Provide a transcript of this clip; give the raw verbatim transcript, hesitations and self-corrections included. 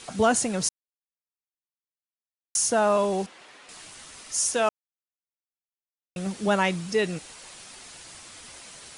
blessing of so so when I didn't.